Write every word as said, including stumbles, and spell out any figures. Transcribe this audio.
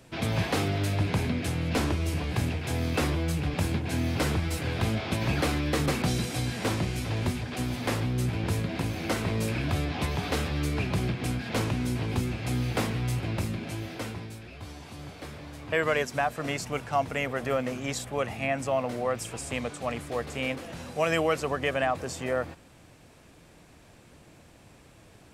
Hey everybody, it's Matt from Eastwood Company. We're doing the Eastwood Hands-On Awards for SEMA twenty fourteen. One of the awards that we're giving out this year